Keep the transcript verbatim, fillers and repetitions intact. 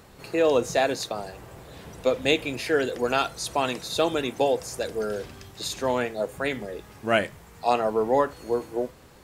kill is satisfying, but making sure that we're not spawning so many bolts that we're destroying our frame rate. Right. On our reward, we're, we're